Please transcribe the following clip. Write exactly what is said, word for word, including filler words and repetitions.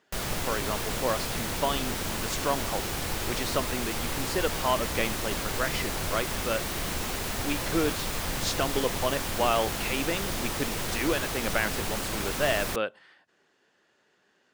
for example, for us to find the stronghold, which is something that you consider part of gameplay progression, right? But we could stumble upon it while caving. We couldn't do anything about it once we were there, but